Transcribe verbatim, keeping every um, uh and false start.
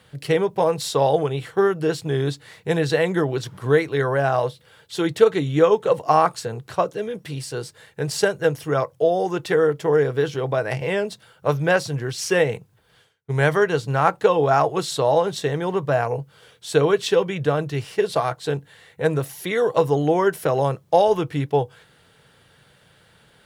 came upon Saul when he heard this news, and his anger was greatly aroused. So he took a yoke of oxen, cut them in pieces, and sent them throughout all the territory of Israel by the hands of messengers, saying, whomever does not go out with Saul and Samuel to battle, so it shall be done to his oxen. And the fear of the Lord fell on all the people.